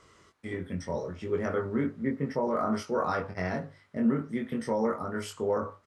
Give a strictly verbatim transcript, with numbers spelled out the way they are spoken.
view controllers. You would have a root view controller underscore iPad and root view controller underscore